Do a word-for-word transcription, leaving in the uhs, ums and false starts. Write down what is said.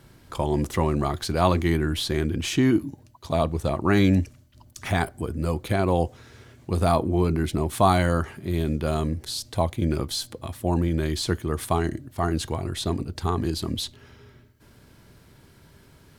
Call them throwing rocks at alligators, sand and shoe, cloud without rain, hat with no kettle, without wood there's no fire, and um, talking of uh, forming a circular fire, firing squad are some of the Thomisms.